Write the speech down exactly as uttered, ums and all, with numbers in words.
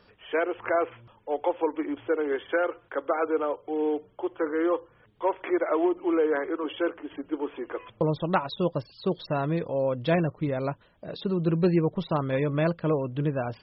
shareskaas oo qof walba iibsanayo share ka bacdina uu ku tagayo qofkiina awood u leeyahay inuu sharkiisa dib u sii gato hoos u dhac suuqa suuq saami oo China ku yaala sidoo durbadiiba ku saameeyo meel kale oo dunidaas